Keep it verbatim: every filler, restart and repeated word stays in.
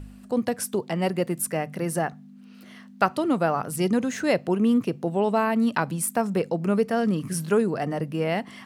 v kontextu energetické krize. Tato novela zjednodušuje podmínky povolování a výstavby obnovitelných zdrojů energie